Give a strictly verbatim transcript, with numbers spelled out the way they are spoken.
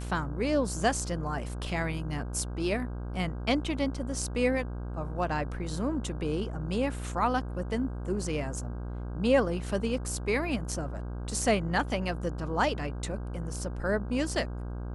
found real zest in life carrying that spear, and entered into the spirit of what I presume to be a mere frolic with enthusiasm, merely for the experience of it, to say nothing of the delight I took in the superb music.